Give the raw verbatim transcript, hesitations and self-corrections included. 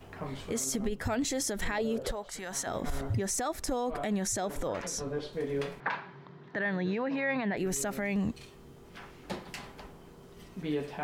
is to be conscious of how you talk to yourself, your self-talk and your self-thoughts that only you were hearing and that you were suffering. Be attached.